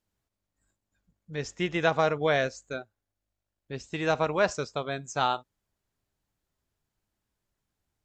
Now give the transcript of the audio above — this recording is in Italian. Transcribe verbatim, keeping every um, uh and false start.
Vestiti da Far West. Vestiti da Far West sto pensando.